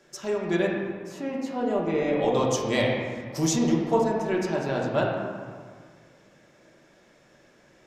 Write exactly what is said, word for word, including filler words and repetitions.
사용되는 칠천여 개의 언어 중에 구십육 퍼센트를 차지하지만